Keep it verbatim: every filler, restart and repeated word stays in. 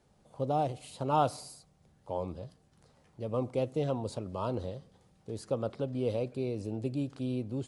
खुदा शनास कौम है। जब हम कहते हैं हम मुसलमान हैं तो इसका मतलब ये है कि ज़िंदगी की दूसरी